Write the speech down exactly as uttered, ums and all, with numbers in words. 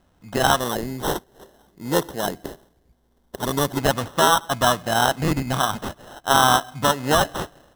gatherings look like. I don't know if you've ever thought about that, maybe not. Uh, but what